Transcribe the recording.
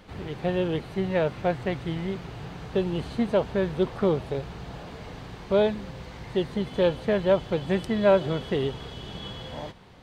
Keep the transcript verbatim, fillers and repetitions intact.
एखाद्या व्यक्तीने आत्महत्या केली तर निश्चित आपल्याला दुःख होतं, पण त्याची चर्चा ज्या पद्धतीने आज होते